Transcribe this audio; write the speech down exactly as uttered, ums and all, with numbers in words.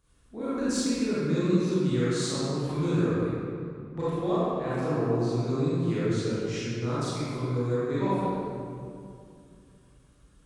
We've been speaking of millions of years somewhat familiarly, but what, after all, is a million years that we should not speak familiarly often?